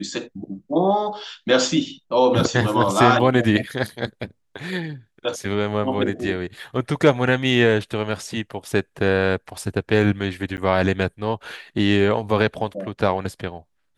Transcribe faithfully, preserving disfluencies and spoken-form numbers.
de cette mouvement. Merci. Oh, merci vraiment. C'est une Là, bonne idée. C'est vraiment une bonne idée, oui. En tout cas, mon ami, euh, je te remercie pour cette, euh, pour cet appel, mais je vais devoir aller maintenant et euh, on va reprendre plus tard en espérant.